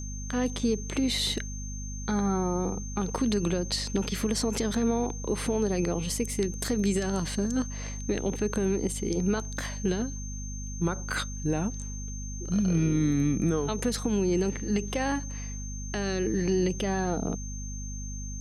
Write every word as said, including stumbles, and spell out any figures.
Pas qui est plus un, un coup de glotte. Donc il faut le sentir vraiment au fond de la gorge. Je sais que c'est très bizarre à faire, mais on peut quand même essayer. Makla. Makla. Euh, mmh, non. Un peu trop mouillé. Donc le K, euh, le K